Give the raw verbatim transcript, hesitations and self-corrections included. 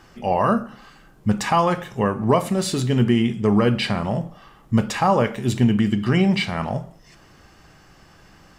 R. Metallic or roughness is going to be the red channel. Metallic is going to be the green channel.